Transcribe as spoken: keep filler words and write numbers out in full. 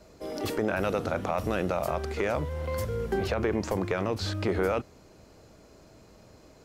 Ich bin einer der drei Partner in der Artcare. Ich habe eben vom Gernot gehört,